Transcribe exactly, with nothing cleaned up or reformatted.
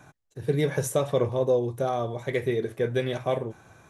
السفر دي بحسها فرهضة وتعب وحاجة تقرف، كانت الدنيا حر.